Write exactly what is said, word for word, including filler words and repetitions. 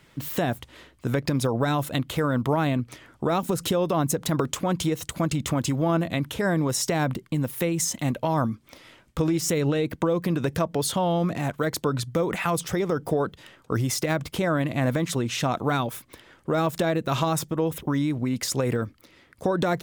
theft. The victims are Ralph and Karen Bryan. Ralph was killed on September twentieth, twenty twenty-one, and Karen was stabbed in the face and arm. Police say Lake broke into the couple's home at Rexburg's Boathouse Trailer Court, where he stabbed Karen and eventually shot Ralph. Ralph died at the hospital three weeks later. Court documents